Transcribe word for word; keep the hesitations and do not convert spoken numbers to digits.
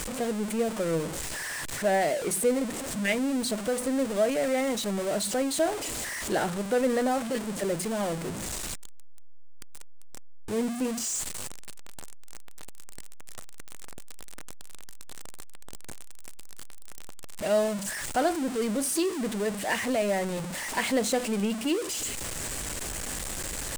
استخدم فيها قرار. فالسن مع اني مش هختار سن صغير يعني عشان ما بقاش طايشه، لا هختار ان انا افضل في الثلاثين على طول. وانتي؟ اه خلاص بتبقي بصي بتبقي في احلى يعني احلى شكل ليكي.